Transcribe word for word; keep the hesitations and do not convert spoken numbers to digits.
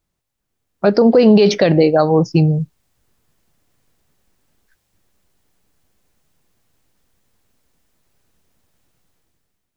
और तुमको इंगेज कर देगा वो उसी में।